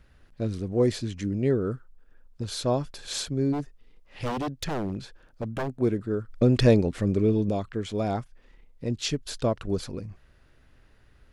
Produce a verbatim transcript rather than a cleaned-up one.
As the voices drew nearer, the soft, smooth, hated tones of Dunk Whitaker untangled from the little doctor's laugh, and Chip stopped whistling.